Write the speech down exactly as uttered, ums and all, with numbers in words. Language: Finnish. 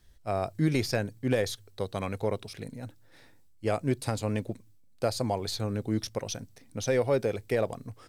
ää, yli sen yleis tota, no, korotuslinjan. Ja nythän se on niin kuin, tässä mallissa se on niin kuin yksi prosentti. No se ei ole hoitajille kelvannut,